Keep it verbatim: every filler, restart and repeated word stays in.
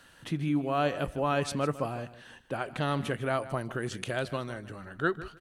T T Y F Y Smuttify dot com. Check it out. Find Crazy Casbah on there and join our group.